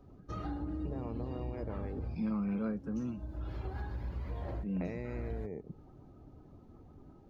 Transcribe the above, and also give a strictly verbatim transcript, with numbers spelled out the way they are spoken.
Não, não é um herói. É um herói também? Sim. É...